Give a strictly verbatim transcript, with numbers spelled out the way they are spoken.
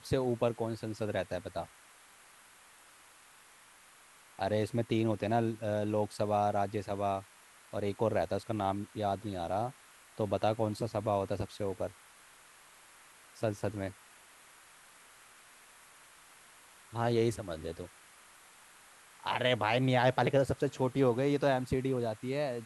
सबसे ऊपर कौन संसद रहता है बता। अरे इसमें तीन होते हैं ना, लोकसभा, राज्यसभा और एक और रहता है, उसका नाम याद नहीं आ रहा। तो बता कौन सा सभा होता है सबसे ऊपर संसद में। हाँ यही समझ ले तू। अरे भाई न्यायपालिका तो सबसे छोटी हो गई, ये तो एमसीडी हो जाती है।